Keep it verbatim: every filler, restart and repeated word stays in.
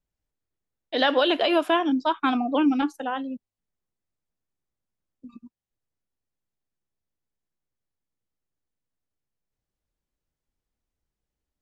لا بقول لك ايوه فعلا صح على موضوع المنافسه العاليه.